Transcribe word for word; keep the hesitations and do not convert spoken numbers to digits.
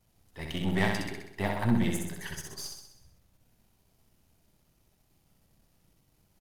der gegenwärtige, der anwesende Christus.